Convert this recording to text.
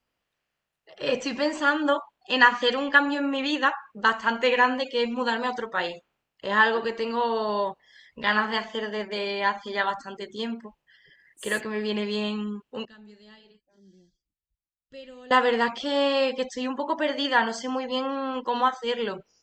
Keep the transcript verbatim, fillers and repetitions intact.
Estoy pensando en hacer un cambio en mi vida bastante grande, que es mudarme a otro país. Es algo que tengo ganas de hacer desde hace ya bastante tiempo. Creo que me viene bien un cambio de aire. Pero la verdad es que, que estoy un poco perdida, no sé muy bien cómo hacerlo.